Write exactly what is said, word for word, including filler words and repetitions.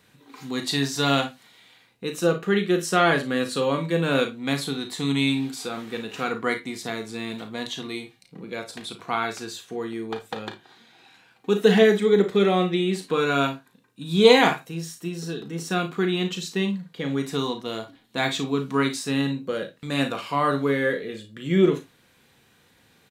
which is uh, it's a pretty good size, man. So I'm gonna mess with the tunings. I'm gonna try to break these heads in eventually. We got some surprises for you with uh, with the heads we're gonna put on these, but uh, yeah, these these uh, these sound pretty interesting. Can't wait till the the actual wood breaks in. But man, the hardware is beautiful.